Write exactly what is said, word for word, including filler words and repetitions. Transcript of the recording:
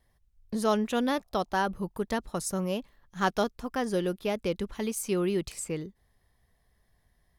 যন্ত্ৰণাত ততা ভুকুতা ফচঙে হাতত থকা জলকীয়া টেঁটুফালি চিঞৰি উঠিছিল